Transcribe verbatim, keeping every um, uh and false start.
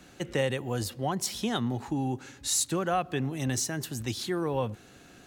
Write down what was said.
That it was once him who stood up and, in a sense, was the hero of